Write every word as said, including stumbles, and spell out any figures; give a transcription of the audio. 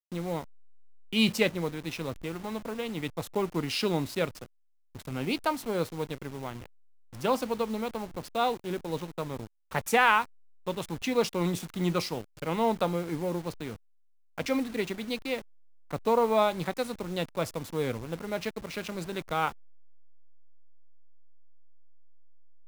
него и идти от него две тысячи локтей в любом направлении, ведь поскольку решил он в сердце установить там свое субботнее пребывание, сделался подобным этому, кто встал или положил там Иру. Хотя что-то случилось, что он все-таки не дошел. Все равно он там, его Иру остается. О чем идет речь? О бедняке, которого не хотят затруднять класть там свою Иру. Например, человека, пришедшему издалека,